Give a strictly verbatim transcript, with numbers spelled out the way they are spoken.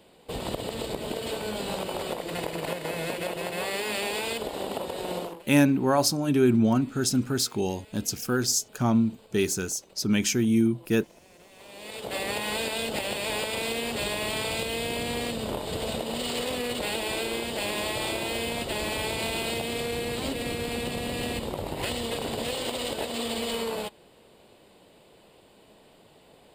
And we're also only doing one person per school. It's a first come basis, so make sure you get